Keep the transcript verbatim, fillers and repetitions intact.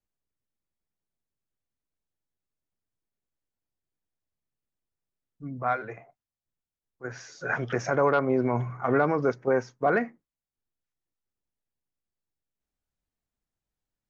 Vale, pues a empezar ahora mismo. Hablamos después, ¿vale?